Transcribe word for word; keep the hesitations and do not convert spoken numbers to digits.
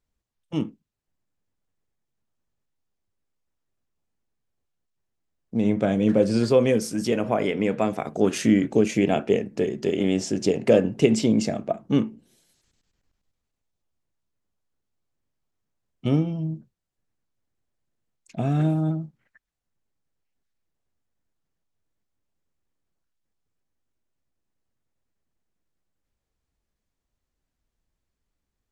嗯，明白明白，就是说没有时间的话，也没有办法过去过去那边。对对，因为时间跟天气影响吧。嗯嗯啊，